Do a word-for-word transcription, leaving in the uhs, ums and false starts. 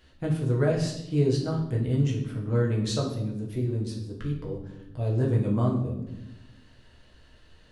And for the rest, he has not been injured from learning something of the feelings of the people by living among them.